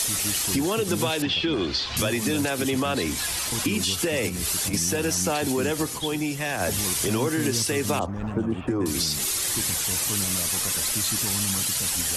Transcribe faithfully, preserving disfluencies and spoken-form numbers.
He wanted to buy the shoes, but he didn't have any money. Each day, he set aside whatever coin he had in order to save up for the shoes.